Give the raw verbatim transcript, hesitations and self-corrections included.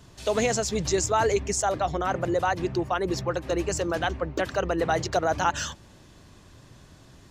तो वहीं यशस्वी जायसवाल इक्कीस साल का होनहार बल्लेबाज भी तूफानी विस्फोटक तरीके से मैदान पर डटकर बल्लेबाजी कर रहा था।